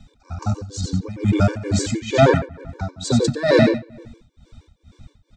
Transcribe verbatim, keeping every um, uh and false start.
others when we let those through sharing. So today,